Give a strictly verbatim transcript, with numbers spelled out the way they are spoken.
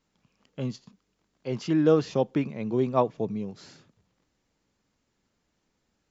and and she loves shopping and going out for meals